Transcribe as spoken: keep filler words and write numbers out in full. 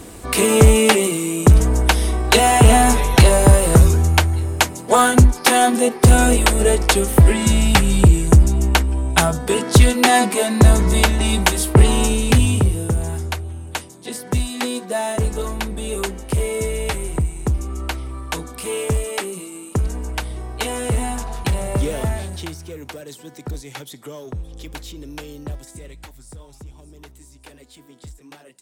Key. Yeah, yeah, yeah, yeah. One time they tell you that you're free, I bet you're not gonna believe it's real. Just believe that it's gonna be okay. Okay. Yeah, yeah, yeah. Yeah, can't scare your brothers with it cause it helps you grow. Keep it in the main, never stay at a comfort zone. See how many things you can achieve in just a matter of